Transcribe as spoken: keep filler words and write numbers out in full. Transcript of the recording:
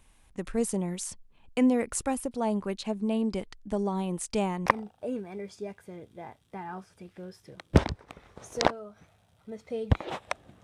The prisoners, in their expressive language, have named it the Lion's Den. And Amen, or C X said that that also take those two. So, Miss Page,